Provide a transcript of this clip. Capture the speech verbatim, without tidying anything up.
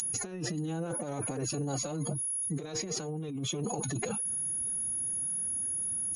Está diseñada para parecer más alta, gracias a una ilusión óptica.